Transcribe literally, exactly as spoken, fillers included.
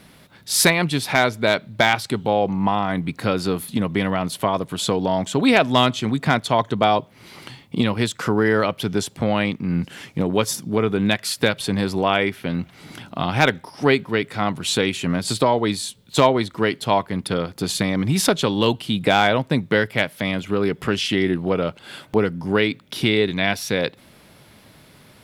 Sam just has that basketball mind because of, you know, being around his father for so long. So we had lunch and we kind of talked about, you know, his career up to this point and, you know, what's what are the next steps in his life, and uh, had a great, great conversation, man. It's just always it's always great talking to to Sam, and he's such a low-key guy. I don't think Bearcat fans really appreciated what a what a great kid and asset